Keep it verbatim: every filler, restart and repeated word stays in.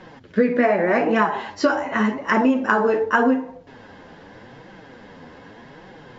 Prepare, right? Yeah. So I, I mean, I would, I would